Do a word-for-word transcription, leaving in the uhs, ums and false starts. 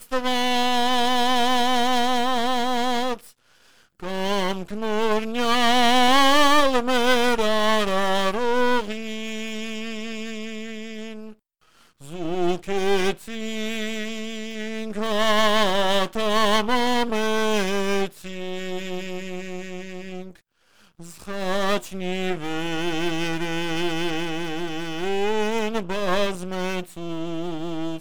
svat. Kom knur njalmer ararovin, zukecin katamamecin, zchacni veren bazmecu